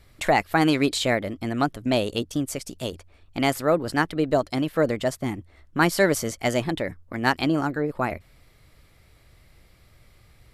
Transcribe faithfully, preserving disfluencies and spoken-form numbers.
track finally reached Sheridan in the month of May eighteen sixty-eight, and as the road was not to be built any further just then, my services as a hunter were not any longer required.